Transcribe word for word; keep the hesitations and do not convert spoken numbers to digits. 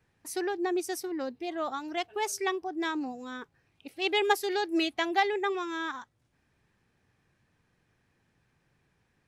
Sulod nami sa sulod, pero ang request lang pod namo nga if ever masulod mi, tanggalon ang mga